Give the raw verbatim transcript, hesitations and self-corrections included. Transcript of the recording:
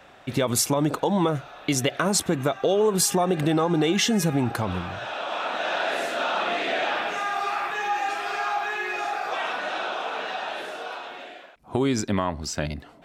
of Islamic Ummah is the aspect that all of Islamic denominations have in common. Who is Imam Hussein?